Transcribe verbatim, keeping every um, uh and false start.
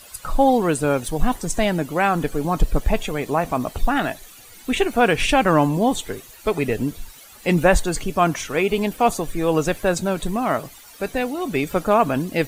Coal reserves will have to stay in the ground if we want to perpetuate life on the planet. We should have heard a shudder on Wall Street, but we didn't. Investors keep on trading in fossil fuel as if there's no tomorrow, but there will be for carbon if